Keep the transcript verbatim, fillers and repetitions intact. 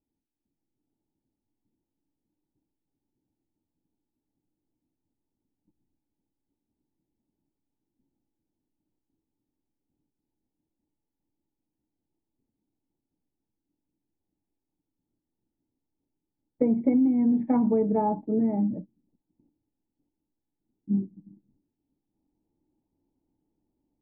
Tem que ter menos carboidrato, né?